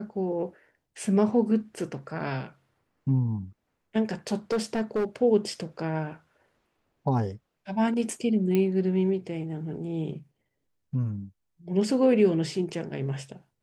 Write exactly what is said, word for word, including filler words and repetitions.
こう、スマホグッズとか、うん。なんかちょっとしたこう、ポーチとか、はい。カバンにつけるぬいぐるみみたいなのに、うん。ものすごい量のしんちゃんがいました。